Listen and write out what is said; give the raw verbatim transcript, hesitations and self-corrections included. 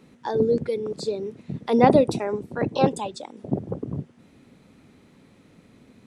allucogen, another term for antigen.